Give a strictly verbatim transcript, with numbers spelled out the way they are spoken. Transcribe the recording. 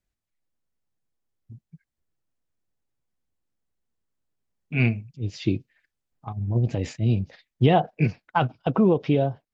Mm, it's cheap. Um, what was I saying? Yeah, I, I grew up here.